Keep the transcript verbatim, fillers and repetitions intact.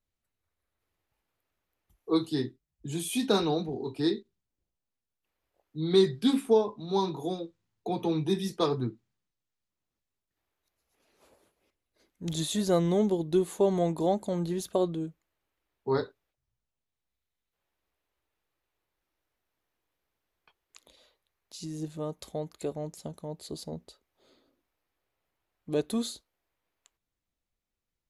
Ok. Je suis un nombre, ok, mais deux fois moins grand quand on me divise par deux. Je suis un nombre deux fois moins grand quand on me divise par deux. Ouais. dix, vingt, trente, quarante, cinquante, soixante. Bah tous.